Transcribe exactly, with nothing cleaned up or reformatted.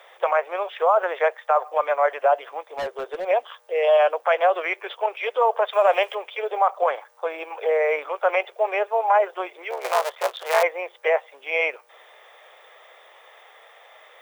mais minuciosa, já que estava com uma menor de idade junto e mais dois elementos. É, no painel do veículo escondido, aproximadamente um quilo de maconha. Foi é, juntamente com o mesmo, mais dois mil e novecentos reais em espécie, em dinheiro.